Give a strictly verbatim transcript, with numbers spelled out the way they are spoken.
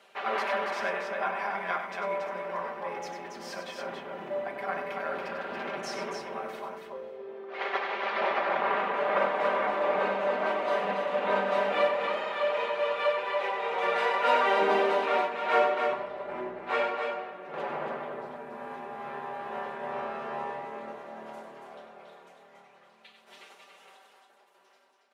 I was kind of excited about having an opportunity to play Norman Bates because he's such an iconic character. It seems a lot of fun.